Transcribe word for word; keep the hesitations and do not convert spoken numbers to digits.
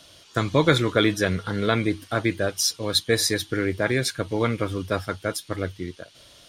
Tampoc es localitzen en l'àmbit hàbitats o espècies prioritàries que puguen resultar afectats per l'activitat.